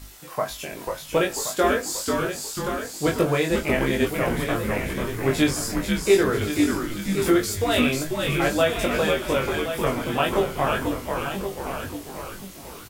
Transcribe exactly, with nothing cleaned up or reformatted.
question, question, but it starts, starts, starts with the way that animated films are made, which is, which is iterative. iterative. To explain, I'd like to play a clip from Michael Arndt.